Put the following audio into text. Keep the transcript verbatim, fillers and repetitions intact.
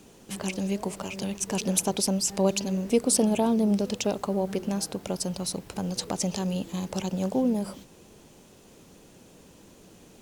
W każdym wieku, w każdym, z każdym statusem społecznym. W wieku senioralnym dotyczy około piętnaście procent osób będących pacjentami poradni ogólnych.